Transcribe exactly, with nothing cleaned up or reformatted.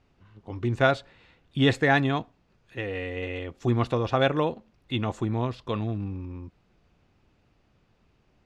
con pinzas, y este año eh, fuimos todos a verlo y no fuimos con un